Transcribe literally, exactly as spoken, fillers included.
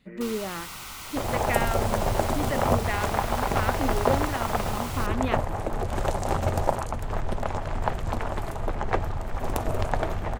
เบื่อกิจกรรมที่จะดูดาวบนท้องฟ้าหรือเรื่องราวบนท้องฟ้าเนี่ย